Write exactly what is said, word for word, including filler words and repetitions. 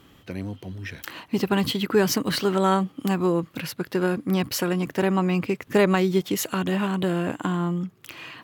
který mu pomůže. Víte, pane Čedíku, já jsem oslovila, nebo respektive mě psaly některé maminky, které mají děti s A D H D a